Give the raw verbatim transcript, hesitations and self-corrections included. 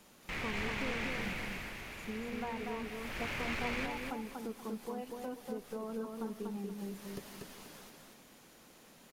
Sin embargo, se acompaña con sus compuestos de todos los continentes.